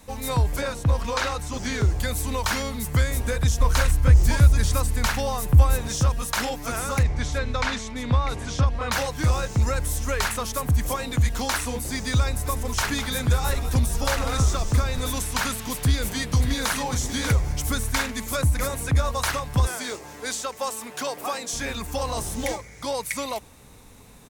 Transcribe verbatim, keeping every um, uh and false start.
Junge, wer ist noch loyal zu dir? Kennst du noch irgendwen, der dich noch respektiert? Ich lass den Vorhang fallen, ich hab es prophezeit. Ich ändere mich niemals, ich hab mein Wort gehalten. Rap straight, zerstampft die Feinde wie Kurze und zieh die Lines dann vom Spiegel in der Eigentumswohnung. Ich hab keine Lust zu diskutieren, wie du mir, so ich dir. Ich piss dir in die Fresse, ganz egal was dann passiert. Ich hab was im Kopf, ein Schädel voller Smog, Godzilla.